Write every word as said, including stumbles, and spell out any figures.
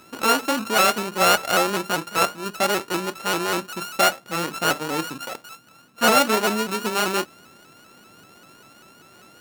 Also drag and drop elements on top of each other in the timeline to set parent-child relationships. However, when you're using elements